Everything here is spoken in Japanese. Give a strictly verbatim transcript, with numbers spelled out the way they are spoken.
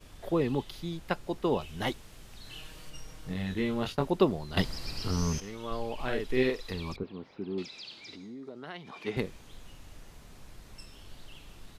声も聞いたことはない。えー、電話したこともない。うん、電話をあえて、えー、私もする理由がないので、